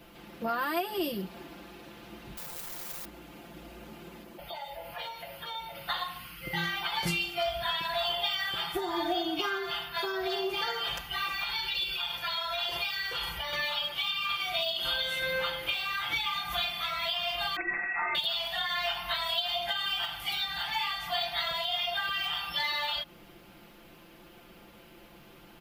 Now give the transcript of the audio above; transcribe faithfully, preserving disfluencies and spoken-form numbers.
Why? Falling down, falling down.